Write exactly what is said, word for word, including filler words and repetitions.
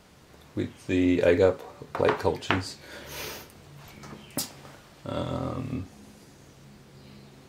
with the agar plate cultures. Um,